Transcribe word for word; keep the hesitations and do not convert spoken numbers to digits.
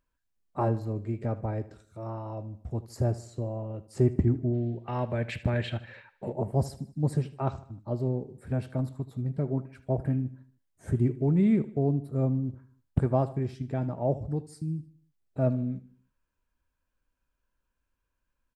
Also Gigabyte RAM, Prozessor, C P U, Arbeitsspeicher. Au- Auf was muss ich achten? Also vielleicht ganz kurz zum Hintergrund. Ich brauche den für die Uni und ähm, privat will ich ihn gerne auch nutzen. Ähm,